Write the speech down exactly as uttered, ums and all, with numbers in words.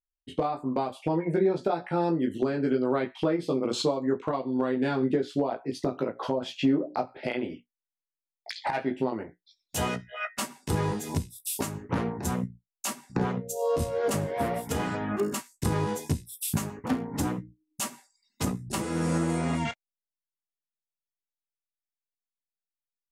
Bob from Bob's Plumbing Videos dot com. You've landed in the right place. I'm going to solve your problem right now, and guess what? It's not going to cost you a penny. Happy plumbing.